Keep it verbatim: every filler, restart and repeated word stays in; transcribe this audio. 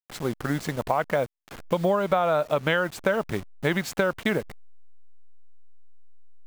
actually producing a podcast, but more about a, a marriage therapy. Maybe it's therapeutic.